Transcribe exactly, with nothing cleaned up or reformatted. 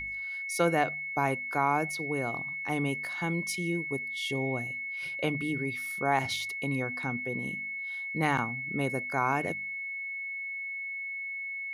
so that by God's will I may come to you with joy and be refreshed in your company. Now may the God of